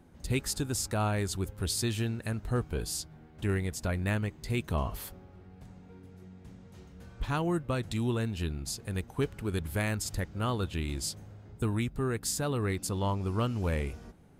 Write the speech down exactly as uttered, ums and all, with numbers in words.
takes to the skies with precision and purpose during its dynamic takeoff. Powered by dual engines and equipped with advanced technologies, the Reaper accelerates along the runway,